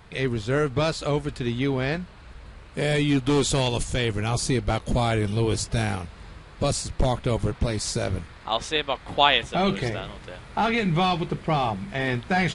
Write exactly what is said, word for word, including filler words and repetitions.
a reserve bus over to the U N? Yeah, you do us all a favor, and I'll see about quieting Lewistown. Bus is parked over at place seven. I'll see about quiet at okay. Lewistown. I'll get involved with the problem, and thanks.